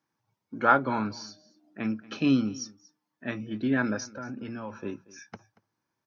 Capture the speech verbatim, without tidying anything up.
dragons and kings, and he didn't understand any of it.